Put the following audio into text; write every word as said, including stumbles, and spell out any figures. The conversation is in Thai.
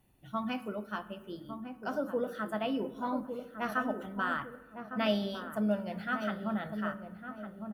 ห้องให้คุณลูกค้าฟรีๆก็คือคุณลูกค้าจะได้อยู่ห้องราคา หกพัน บาทในจำนวนเงิน ห้าพัน เท่านั้นค่ะ